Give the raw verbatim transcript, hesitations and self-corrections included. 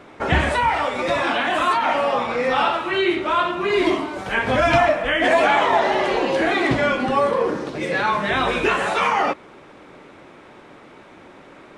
Yes, sir! Oh, yeah. Yes, sir! Oh, yeah. Bob the weed, Bob the weed. Now go there. There you go. There you go, Mark. Get out now. Yes, sir!